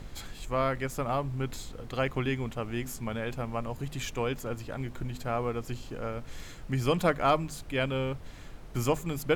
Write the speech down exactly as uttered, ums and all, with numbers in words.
Ich war gestern Abend mit drei Kollegen unterwegs. Meine Eltern waren auch richtig stolz, als ich angekündigt habe, dass ich äh, mich Sonntagabend gerne besoffen ins Bett